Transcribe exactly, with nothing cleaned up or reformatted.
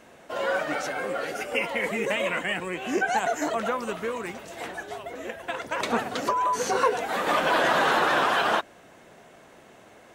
He's hanging around with, uh, on top of the building.